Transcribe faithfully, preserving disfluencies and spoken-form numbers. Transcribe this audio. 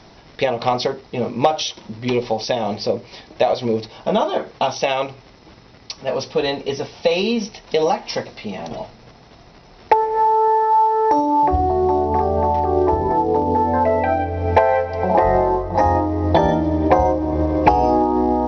piano concert, you know, much beautiful sound. So that was removed. Another uh, sound that was put in is a phased electric piano.